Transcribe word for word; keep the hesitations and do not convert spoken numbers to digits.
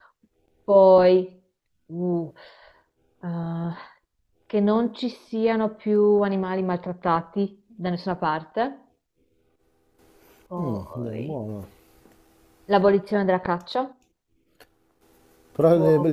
Poi, uh, eh, che non ci siano più animali maltrattati da nessuna parte. Mm, beh, Poi, buono. l'abolizione della caccia. Però le, O